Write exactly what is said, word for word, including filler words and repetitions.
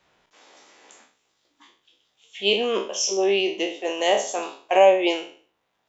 фильм с луи де фюнесом раввин